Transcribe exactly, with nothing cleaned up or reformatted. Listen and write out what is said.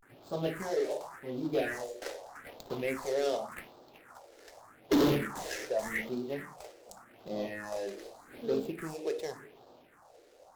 some material for you guys to make your own stuff in the season. And go see what term.